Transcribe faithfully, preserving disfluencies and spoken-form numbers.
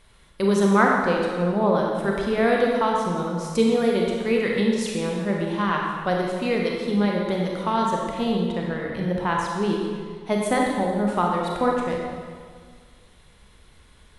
It was a marked day to Romola, for Piero di Cosimo, stimulated to greater industry on her behalf by the fear that he might have been the cause of pain to her in the past week, had sent home her father's portrait.